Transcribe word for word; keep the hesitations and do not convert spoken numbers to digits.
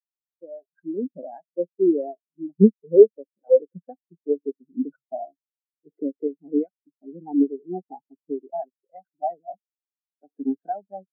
de gemeenteraad, dat zie je nog niet zo heel veel verhouden. De fractievoorzitters in ieder geval. Ik uh, kreeg een reactie van Jolanda de Innerta van C D A, dat ze erg blij was dat er een vrouw bij